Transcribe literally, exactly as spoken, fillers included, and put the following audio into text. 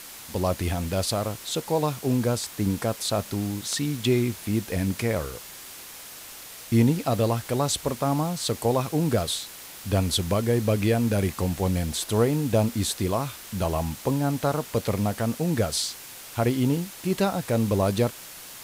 Pelatihan dasar Sekolah Unggas Tingkat satu C J Feed and Care. Ini adalah kelas pertama Sekolah Unggas dan sebagai bagian dari komponen strain dan istilah dalam pengantar peternakan unggas. Hari ini kita akan belajar